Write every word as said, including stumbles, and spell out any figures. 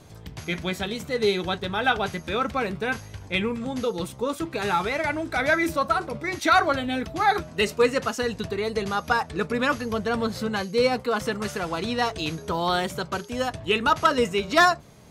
Que pues saliste de Guatemala a Guatepeor para entrar en un mundo boscoso que a la verga nunca había visto tanto pinche árbol en el juego. Después de pasar el tutorial del mapa, lo primero que encontramos es una aldea que va a ser nuestra guarida en toda esta partida. Y el mapa desde ya